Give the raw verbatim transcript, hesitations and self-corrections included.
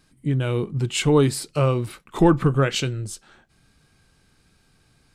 you know, the choice of chord progressions